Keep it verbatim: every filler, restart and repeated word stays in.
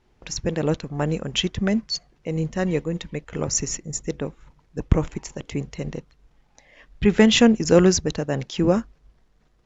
to spend a lot of money on treatment, and in turn you're going to make losses instead of the profits that you intended. Prevention is always better than cure.